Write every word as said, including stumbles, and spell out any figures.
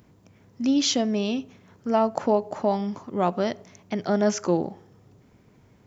Lee Shermay Lau Kuo Kwong Robert and Ernest Goh